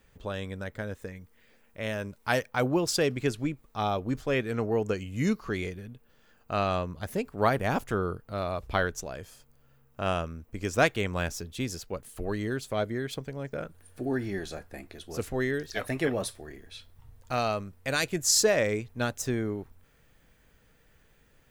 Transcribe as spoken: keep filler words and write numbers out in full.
playing and that kind of thing. And I, I will say, because we uh, we played in a world that you created, um, I think right after uh, Pirate's Life, um, because that game lasted, Jesus, what, four years, five years, something like that? Four years, I think, is what. So four years? I think it was four years. Um, and I could say, not to...